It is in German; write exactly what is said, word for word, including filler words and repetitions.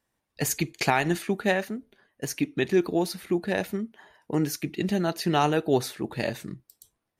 Es gibt kleine Flughäfen, es gibt mittelgroße Flughäfen und es gibt internationale Großflughäfen.